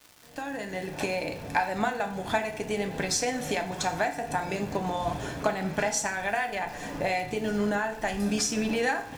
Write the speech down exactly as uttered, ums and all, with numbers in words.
En el que además las mujeres que tienen presencia muchas veces también como con empresas agrarias eh, tienen una alta invisibilidad.